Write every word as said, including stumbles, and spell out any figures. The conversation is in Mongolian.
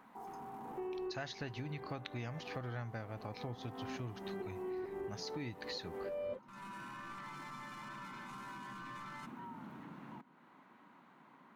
Цаашлаад Unicode-гүй ямар ч програм байгаад олон улсад зөвшөөрөгдөхгүй. Насгүй эд гэсэн үг.